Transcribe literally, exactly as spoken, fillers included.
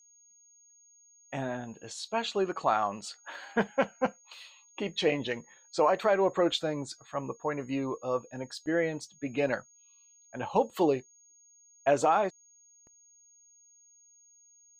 and especially the clowns keep changing. So I try to approach things from the point of view of an experienced beginner. And hopefully, as I